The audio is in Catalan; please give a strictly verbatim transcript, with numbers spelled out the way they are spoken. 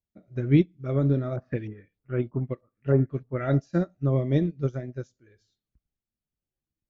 David va abandonar la sèrie, reincorporant-se novament dos anys després.